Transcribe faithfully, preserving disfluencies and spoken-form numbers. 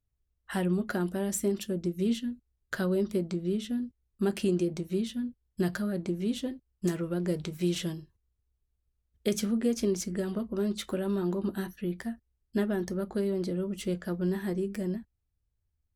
harimu Kampala Central Division, Kawempe Division, Makindye Division, Nakawa Division na Rubaga Division. Ekibuga eki nikigambwa kuba nikikora amangu omu Africa n'abantu bakweyongyera obucweka buna hari igana